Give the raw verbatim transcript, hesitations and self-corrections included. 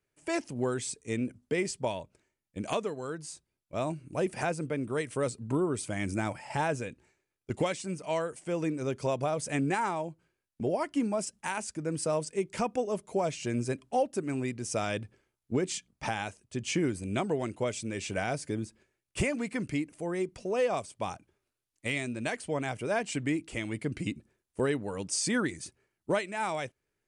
fifth worst in baseball. In other words, well, life hasn't been great for us Brewers fans now, has it? The questions are filling the clubhouse, and now Milwaukee must ask themselves a couple of questions and ultimately decide which path to choose. The number one question they should ask is, can we compete for a playoff spot? And the next one after that should be, can we compete for a World Series? Right now, I